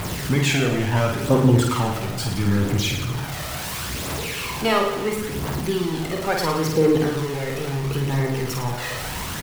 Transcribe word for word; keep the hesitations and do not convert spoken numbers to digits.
Make sure that we have the utmost confidence of the American people. Now, with the, the part-time has been under environmental